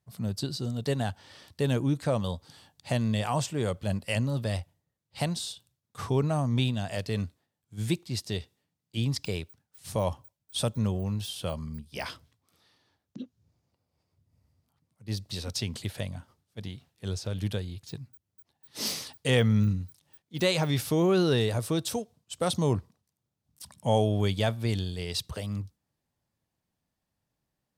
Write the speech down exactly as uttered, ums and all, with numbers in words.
for noget tid siden, og den er, den er udkommet. Han afslører blandt andet, hvad hans kunder mener er den vigtigste egenskab for sådan nogen som jer. Og det bliver så til en cliffhanger, fordi ellers så lytter I ikke til den. Øhm, I dag har vi fået, øh, har fået to spørgsmål, og jeg vil øh, springe